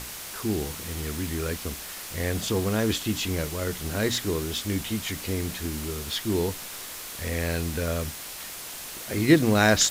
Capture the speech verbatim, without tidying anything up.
cool, and you really liked them. And so when I was teaching at Wiarton High School, this new teacher came to uh, the school, and uh, he didn't last